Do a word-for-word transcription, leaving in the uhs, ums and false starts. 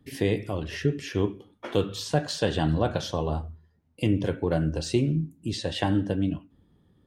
Fer el xup-xup tot sacsejant la cassola entre quaranta-cinc i seixanta minuts.